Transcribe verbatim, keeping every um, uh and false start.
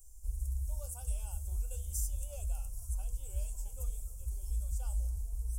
中国残联啊组织了一系列的残疾人群众运这个运动项目，